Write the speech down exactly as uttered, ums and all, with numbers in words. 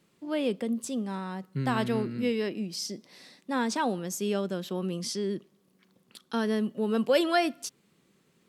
会不会也跟进啊？大家就跃跃欲试。嗯、那像我们 C E O 的说明是，呃，我们不会因为